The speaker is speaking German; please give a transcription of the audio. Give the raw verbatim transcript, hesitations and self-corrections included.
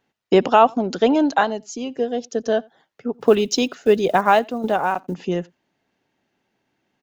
Wir brauchen dringend eine zielgerichtete Politik für die Erhaltung der Artenvielfalt.